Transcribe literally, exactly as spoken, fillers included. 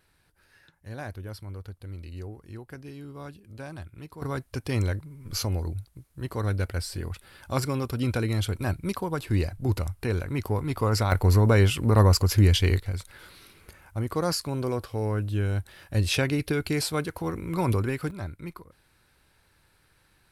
Lehet, hogy azt mondod, hogy te mindig jó, jókedélyű vagy, de nem. Mikor vagy te tényleg szomorú? Mikor vagy depressziós? Azt gondolod, hogy intelligens vagy? Nem. Mikor vagy hülye? Buta? Tényleg? Mikor, mikor zárkozol be és ragaszkodsz hülyeségekhez? Amikor azt gondolod, hogy egy segítőkész vagy, akkor gondold végig, hogy nem. Mikor...